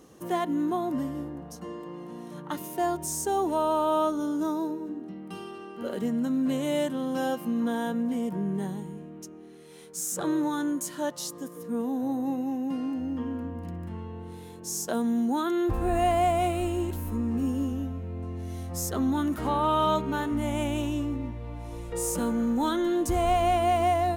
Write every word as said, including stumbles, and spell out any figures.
That moment I felt so all alone, but in the middle of my midnight, someone touched the throne. Someone prayed for me, someone called my name, someone dared